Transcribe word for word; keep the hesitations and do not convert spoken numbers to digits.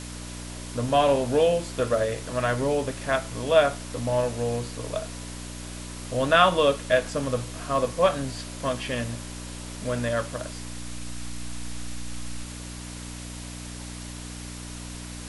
the model rolls to the right, and when I roll the cat to the left, the model rolls to the left. We'll now look at some of the how the buttons function when they are pressed.